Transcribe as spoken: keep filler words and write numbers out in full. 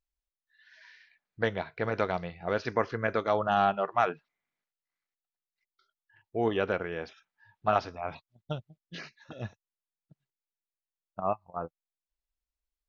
Venga, ¿qué me toca a mí? A ver si por fin me toca una normal. Uy, ya te ríes. Mala señal. No, vale.